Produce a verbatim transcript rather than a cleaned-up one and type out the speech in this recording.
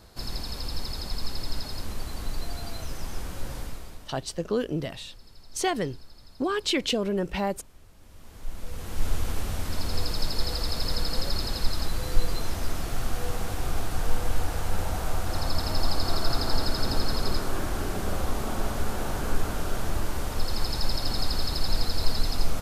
Touch the gluten dish. Seven, watch your children and pets.